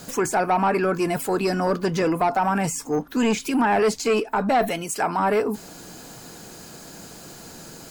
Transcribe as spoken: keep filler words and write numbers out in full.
Șeful salvamarilor din Eforie Nord, Gelu Vatamanescu. Turiștii, mai ales cei abia veniți la mare,